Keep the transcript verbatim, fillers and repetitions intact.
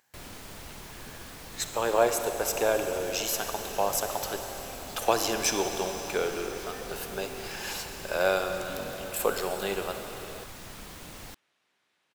Explore Everest, Pascal, J cinquante-trois, cinquante-troisième jour, donc euh, le vingt-neuf mai, euh, une folle journée, le vingt-neuf